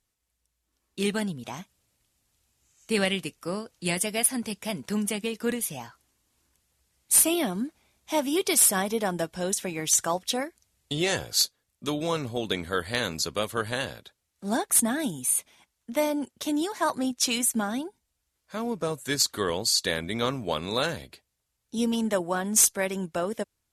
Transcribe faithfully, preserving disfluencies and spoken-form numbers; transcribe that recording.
일 번입니다. 대화를 듣고 여자가 선택한 동작을 고르세요. Sam, have you decided on the pose for your sculpture? Yes, the one holding her hands above her head. Looks nice. Then can you help me choose mine? How about this girl standing on one leg? You mean the one spreading both of